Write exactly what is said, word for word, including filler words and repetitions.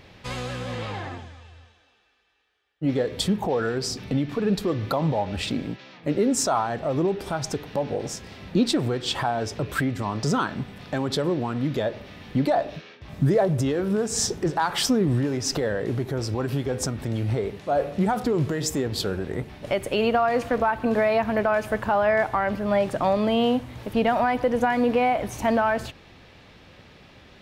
You get two quarters and you put it into a gumball machine. And inside are little plastic bubbles, each of which has a pre-drawn design. And whichever one you get, you get. The idea of this is actually really scary because what if you get something you hate? But you have to embrace the absurdity. It's eighty dollars for black and gray, one hundred dollars for color, arms and legs only. If you don't like the design you get, it's ten dollars.